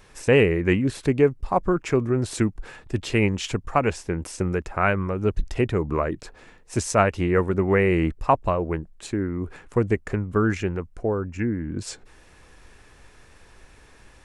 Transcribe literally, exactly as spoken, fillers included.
say they used to give pauper children soup to change to Protestants in the time of the potato blight. Society over the way Papa went to for the conversion of poor Jews.